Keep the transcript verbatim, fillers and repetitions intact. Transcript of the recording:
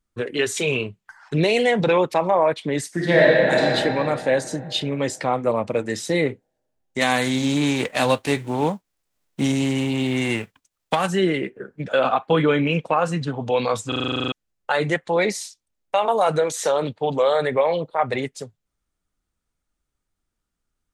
E assim, nem lembrou, tava ótimo isso, porque a gente chegou na festa, tinha uma escada lá pra descer, e aí ela pegou e quase eh, apoiou em mim, quase derrubou nós dois. Aí depois tava lá dançando, pulando, igual um cabrito.